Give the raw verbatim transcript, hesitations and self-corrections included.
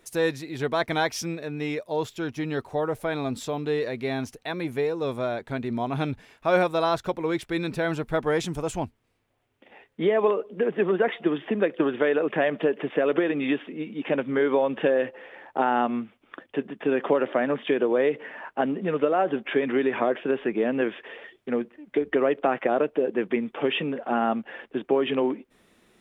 Stage, you're back in action in the Ulster Junior quarter-final on Sunday against Emmy Vale of uh, County Monaghan. How have the last couple of weeks been in terms of preparation for this one? Yeah, well, there, there was actually there was seemed like there was very little time to, to celebrate, and you just you, you kind of move on to um, to, to the quarter-final straight away. And you know the lads have trained really hard for this again. They've you know got, got right back at it. They've been pushing. Um, there's boys, you know.